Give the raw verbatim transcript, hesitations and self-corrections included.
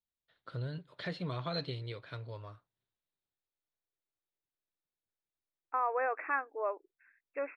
可能开心麻花的电影你有看过吗？哦，我有看过，就是